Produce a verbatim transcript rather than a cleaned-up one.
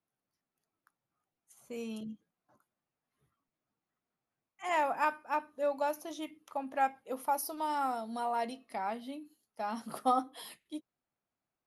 Sim. É, a a eu gosto de comprar eu faço uma uma laricagem, tá, com a que